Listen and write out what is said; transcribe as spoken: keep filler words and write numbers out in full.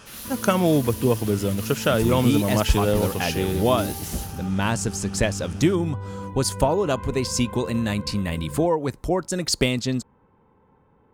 כמה הוא בטוח בזה, אני חושב שהיום זה ממש יראה אותו שיר. The massive success of Doom was followed up with a sequel in nineteen ninety-four with ports and expansions